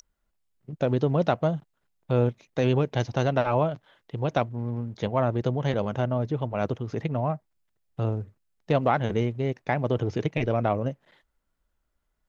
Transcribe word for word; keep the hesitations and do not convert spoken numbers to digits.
Tại vì tôi mới tập á. ờ, Tại vì mới thời, thời gian đầu á thì mới tập, ừm, chẳng qua là vì tôi muốn thay đổi bản thân thôi chứ không phải là tôi thực sự thích nó. ờ Thế ông đoán thử đi cái cái mà tôi thực sự thích ngay từ ban đầu luôn đấy.